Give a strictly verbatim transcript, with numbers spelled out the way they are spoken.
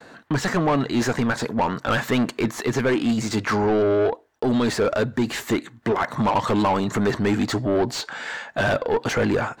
My second one is a thematic one, and I think it's it's a very easy to draw almost a, a big, thick black marker line from this movie towards uh, Australia.